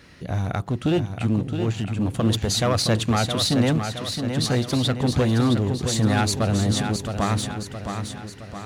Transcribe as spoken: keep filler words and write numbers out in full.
A, a cultura de, um, hoje, de uma forma especial, a sétima arte é o cinema. Isso aí estamos acompanhando o cineasta paranaense Guto Passo.